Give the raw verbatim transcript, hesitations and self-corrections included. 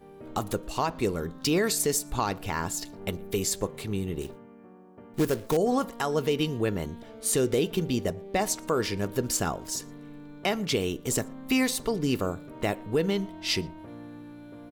of the popular Dear Sis podcast and Facebook community. With a goal of elevating women so they can be the best version of themselves, M J is a fierce believer that women should